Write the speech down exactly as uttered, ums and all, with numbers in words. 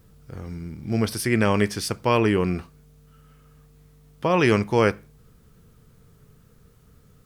Mun mielestä siinä on itse asiassa paljon, paljon koettu